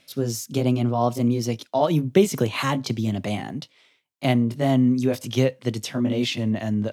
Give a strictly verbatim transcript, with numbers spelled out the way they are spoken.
was getting involved in music, all you basically had to be in a band. And then you have to get the determination and the